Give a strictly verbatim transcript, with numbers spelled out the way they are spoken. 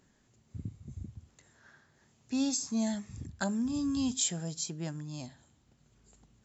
песня а мне нечего тебе мне